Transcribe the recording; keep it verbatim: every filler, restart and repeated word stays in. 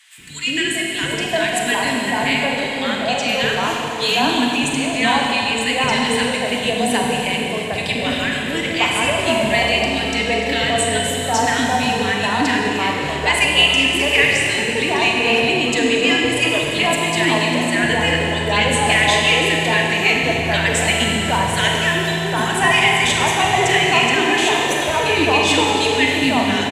पूरी तरह से प्लास्टिक कार्ड्स पर निर्भर है तो मान कीजिएगा ये नॉर्थ ईस्ट इंडिया के लिए सही जगह साबित नहीं हो सकती है, क्योंकि पहाड़ों पर ऐसे भी क्रेडिट और डेबिट कार्ड्स का सूचना बेमानी हो जाती है। वैसे एटीएम से कैश तो बुक लेंगे, लेकिन जब भी आप किसी आउटलेट्स में जाएंगे तो ज़्यादातर आउटलेट्स कैश ही एक्सेप्ट करते हैं, कार्ड्स नहीं। साथ ही आपको बहुत सारे ऐसे शॉप्स मिल जाएंगे जहाँ पर शॉप्स के शॉपकीपर भी होगा।